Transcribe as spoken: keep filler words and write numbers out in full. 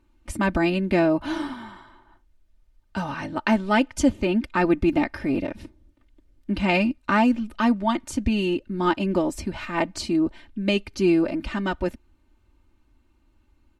Makes my brain go, oh, I, I like to think I would be that creative. Okay. I, I want to be Ma Ingalls, who had to make do and come up with